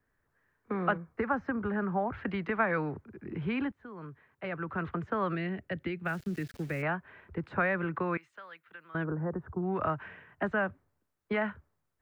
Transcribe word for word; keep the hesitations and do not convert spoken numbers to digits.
Mm. Og det var simpelthen hårdt, fordi det var jo hele tiden, at jeg blev konfronteret med, at det ikke var, som det skulle være. Det tøj, jeg ville gå i, sad ikke på den måde, jeg ville have det skulle. Og altså, ja,